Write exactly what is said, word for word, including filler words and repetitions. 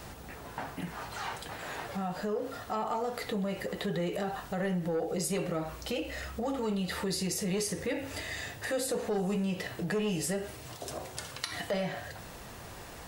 Uh, hello, uh, I like to make today a rainbow zebra cake. What we need for this recipe? First of all, we need grease, a